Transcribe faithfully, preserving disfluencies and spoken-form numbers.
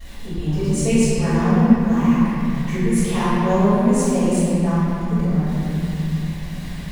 He painted his face brown and black, drew his cap well over his face, and knocked at the door.